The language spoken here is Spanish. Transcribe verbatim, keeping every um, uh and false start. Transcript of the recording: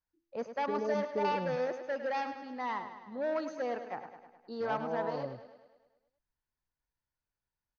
Estamos cerca de este gran final, muy cerca. Y vamos a ver